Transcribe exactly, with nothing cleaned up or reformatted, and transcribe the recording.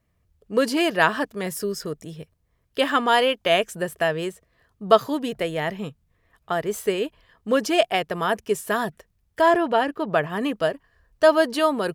مجھے راحت محسوس ہوتی ہے کہ ہمارے ٹیکس دستاویز بخوبی تیار ہیں، اور اس سے مجھے اعتماد کے ساتھ کاروبار کو بڑھانے پر توجہ مرکوز